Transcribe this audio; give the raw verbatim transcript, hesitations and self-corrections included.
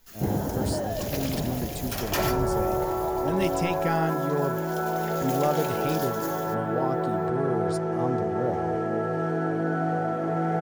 uh, versus the Kings Monday, Tuesday, Wednesday. Then they take on your beloved, hated Milwaukee Brewers on the road.